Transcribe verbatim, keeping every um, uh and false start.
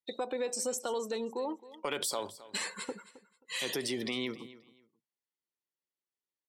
Překvapivě, co se stalo Zdeňku? Odepsal. Je to divný.